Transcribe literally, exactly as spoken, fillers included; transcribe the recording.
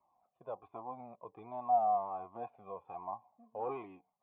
Κοίτα, πιστεύω ότι είναι ένα ευαίσθητο θέμα. Mm-hmm. Όλοι